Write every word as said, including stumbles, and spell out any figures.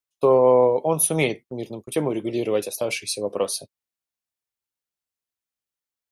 что он сумеет мирным путем урегулировать оставшиеся вопросы.